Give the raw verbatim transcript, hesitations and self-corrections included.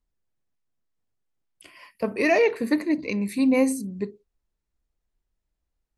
طب ايه رأيك في فكرة ان في ناس